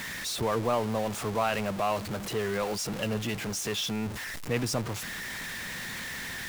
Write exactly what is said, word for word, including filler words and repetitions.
who are well known for writing about materials and energy transition, maybe some prof